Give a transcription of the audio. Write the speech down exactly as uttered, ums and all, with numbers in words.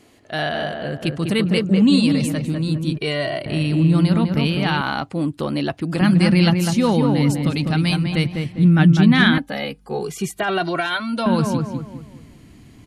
eh, che potrebbe unire Stati Uniti eh, e Unione Europea appunto nella più grande relazione storicamente immaginata. Ecco, si sta lavorando. Si,